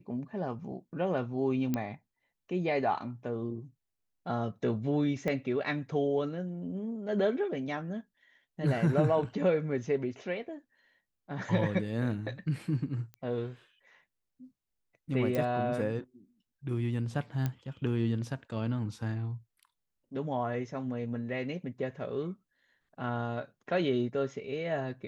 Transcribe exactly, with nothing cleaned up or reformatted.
cũng khá là vu rất là vui, nhưng mà cái giai đoạn từ ờ, từ vui sang kiểu ăn thua nó nó đến rất là nhanh á, nên là lâu lâu chơi mình sẽ bị stress á. Ồ vậy à. Ừ Nhưng mà thì chắc cũng ờ, sẽ đưa vô danh sách ha, chắc đưa vô danh sách coi nó làm sao. đúng rồi, xong rồi mình ra net mình chơi thử. Ờ, có gì tôi sẽ ờ,